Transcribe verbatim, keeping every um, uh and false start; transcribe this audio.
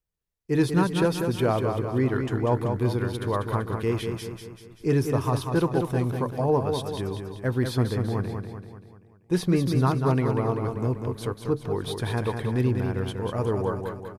It is not just the job of a greeter to welcome visitors to our congregation. It is the hospitable thing for all of us to do every Sunday morning. This means not running around with notebooks or clipboards to handle committee matters or other work.